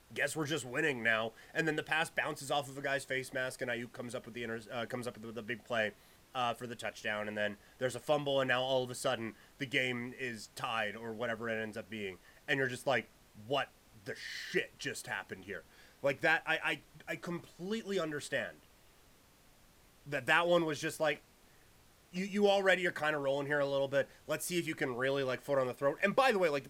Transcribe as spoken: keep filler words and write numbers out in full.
guess we're just winning now. And then the pass bounces off of a guy's face mask, and Aiyuk comes up with the inter- uh, comes up with the big play uh, for the touchdown. And then there's a fumble, and now all of a sudden the game is tied or whatever it ends up being. And you're just like, what the shit just happened here? Like that, I, I, I completely understand that that one was just like, you, you already are kind of rolling here a little bit. Let's see if you can really, like, foot on the throat. And by the way, like,